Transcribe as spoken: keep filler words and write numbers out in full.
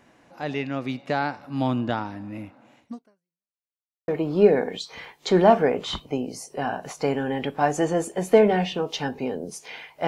alle novità mondane. thirty years to leverage these uh, state-owned enterprises as, as their national champions.